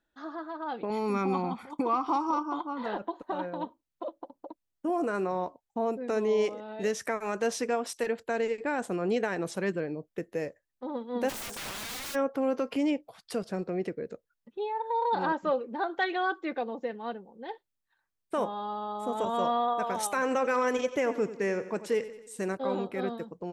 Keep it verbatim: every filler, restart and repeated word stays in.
ははははみたいそうなの。わははははだったよ。そうなの。本す当に。で、ごい。しかも私が推してるふたりが、そのにだいのそれぞれ乗ってて、うんうん。私を撮るときにこっちをちゃんと見てくれた。いやー、あ、もう、そう、反対側っていう可能性もあるもんね。そう。そうそうそう。だから、スタあンド側に手を振って、こっち背ー、う中を向けるってんうん。ことも